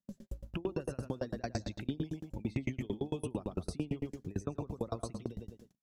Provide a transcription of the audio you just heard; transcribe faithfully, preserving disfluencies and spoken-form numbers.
todas as modalidades de crime, homicídio doloso, latrocínio, lesão corporal seguida